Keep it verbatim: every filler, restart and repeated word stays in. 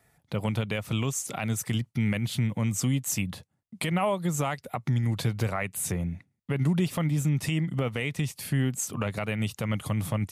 darunter der Verlust eines geliebten Menschen und Suizid. Genauer gesagt ab Minute dreizehn. Wenn du dich von diesen Themen überwältigt fühlst oder gerade nicht damit konfrontiert